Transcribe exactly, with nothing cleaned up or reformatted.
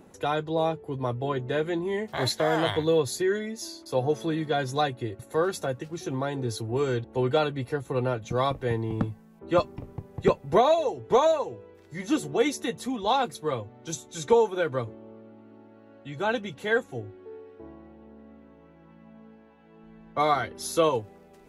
Skyblock with my boy Devin here. We're starting up a little series, so hopefully you guys like it. First, I think we should mine this wood, but we gotta be careful to not drop any. Yo, yo, bro, bro, you just wasted two logs, bro. Just, just go over there, bro. You gotta be careful. All right, so